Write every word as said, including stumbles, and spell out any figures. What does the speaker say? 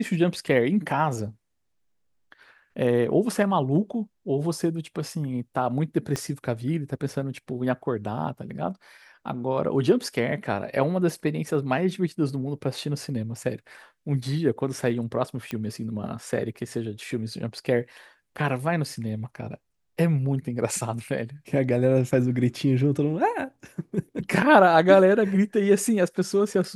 assiste o jumpscare em casa, é, ou você é maluco, ou você do tipo assim, tá muito depressivo com a vida, e tá pensando tipo em acordar, tá ligado? Agora, o jumpscare, cara, é uma das experiências mais divertidas do mundo pra assistir no cinema, sério. Um dia, quando sair um próximo filme, assim, numa série que seja de filmes de jumpscare, cara, vai no cinema, cara. É muito engraçado, velho. Que a galera faz o gritinho junto. Não... Ah! Cara, a galera grita e assim, as pessoas se